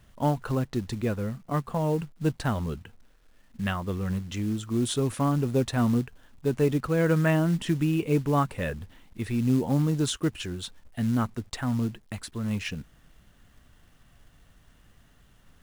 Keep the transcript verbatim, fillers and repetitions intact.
all collected together, are called the Talmud. Now the learned Jews grew so fond of their Talmud that they declared a man to be a blockhead if he knew only the Scriptures and not the Talmud explanation.